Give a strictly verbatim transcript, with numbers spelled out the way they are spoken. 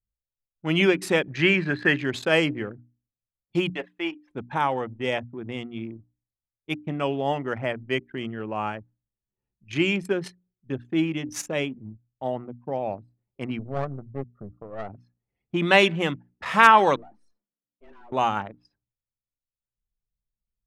When you accept Jesus as your Savior, He defeats the power of death within you. It can no longer have victory in your life. Jesus defeated Satan on the cross, and He won the victory for us. He made him powerless in our lives.